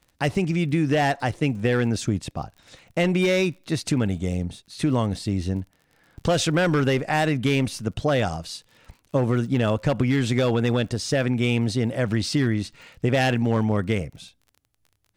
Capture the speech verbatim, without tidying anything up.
I think if you do that, I think they're in the sweet spot. N B A, just too many games. It's too long a season. Plus, remember, they've added games to the playoffs. Over, you know, a couple years ago when they went to seven games in every series, they've added more and more games.